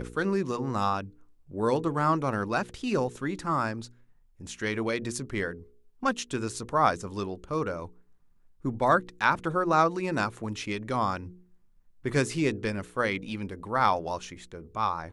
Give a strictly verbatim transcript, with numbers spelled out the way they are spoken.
A friendly little nod, whirled around on her left heel three times, and straightway disappeared, much to the surprise of little Toto, who barked after her loudly enough when she had gone, because he had been afraid even to growl while she stood by.